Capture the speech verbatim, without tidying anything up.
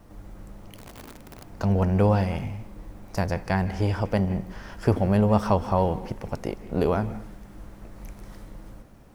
กังวลด้วยจากจากการที่เขาเป็นคือผมไม่รู้ว่าเขาเขาผิดปกติหรือว่า